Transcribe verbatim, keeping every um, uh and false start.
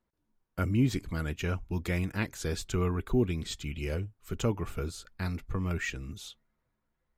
A music manager will gain access to a recording studio, photographers, and promotions.